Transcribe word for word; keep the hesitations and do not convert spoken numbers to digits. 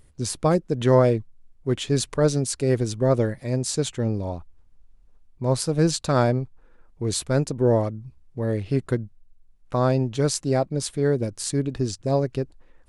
Despite the joy which his presence gave his brother and sister-in-law, most of his time was spent abroad, where he could find just the atmosphere that suited his delicate